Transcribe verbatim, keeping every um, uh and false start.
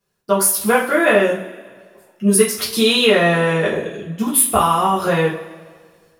Donc, si tu pouvais un peu euh, nous expliquer euh, d'où tu pars, euh,